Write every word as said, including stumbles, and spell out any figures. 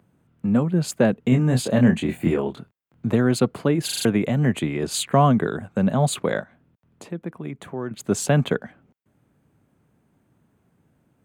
Notice that in this energy field, there is a place where the energy is stronger than elsewhere, typically towards the center.